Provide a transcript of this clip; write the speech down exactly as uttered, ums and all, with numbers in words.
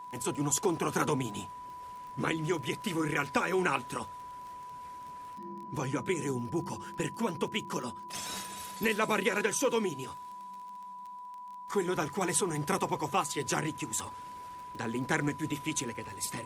mezzo di uno scontro tra domini. Ma il mio obiettivo in realtà è un altro. Voglio aprire un buco, per quanto piccolo, nella barriera del suo dominio. Quello dal quale sono entrato poco fa si è già richiuso. Dall'interno è più difficile che dall'esterno.